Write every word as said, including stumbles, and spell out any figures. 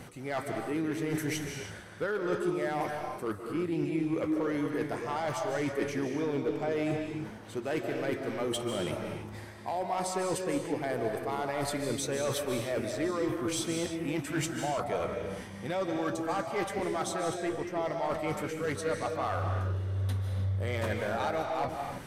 looking out for the dealer's interest. They're looking out for getting you approved at the highest rate that you're willing to pay so they can make the most money. All my salespeople handle the financing themselves. We have zero percent interest markup. In other words, if I catch one of my salespeople trying to mark interest rates up, I fire them. And uh, I don't, I,